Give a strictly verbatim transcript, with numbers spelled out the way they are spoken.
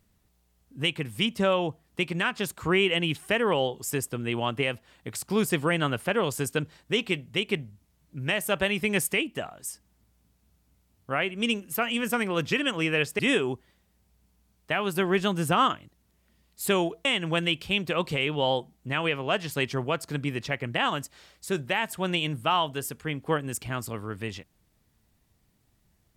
they could veto, they could not just create any federal system they want. They have exclusive reign on the federal system. They could they could mess up anything a state does, right? Meaning even something legitimately that a state do, that was the original design. So then when they came to, okay, well, now we have a legislature, what's going to be the check and balance? So that's when they involved the Supreme Court in this Council of Revision.